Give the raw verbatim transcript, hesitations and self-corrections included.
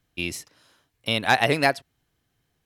And I, I think that's